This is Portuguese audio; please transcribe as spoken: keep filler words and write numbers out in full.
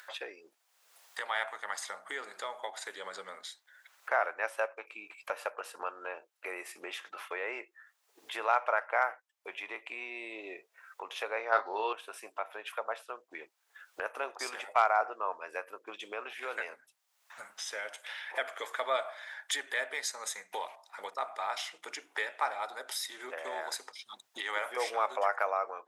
Aí. Tem uma época que é mais tranquila, então? Qual que seria mais ou menos? Cara, nessa época que, que tá se aproximando, né? Esse mês que tu foi aí, de lá pra cá, eu diria que quando chegar em agosto, assim, pra frente fica mais tranquilo. Não é tranquilo certo. De parado, não, mas é tranquilo de menos violento. Certo. É porque eu ficava de pé pensando assim, pô, a água tá baixa, eu tô de pé parado, não é possível é. que eu vou ser puxado. E eu era puxado. Viu alguma placa de... lá, alguma